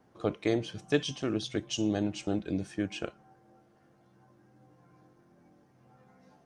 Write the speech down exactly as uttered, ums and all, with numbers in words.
boycott games with digital restriction management in the future.